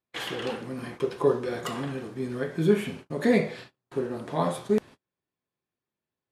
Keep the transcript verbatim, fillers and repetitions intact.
so that when I put the cord back on, it'll be in the right position. Okay, put it on pause, please.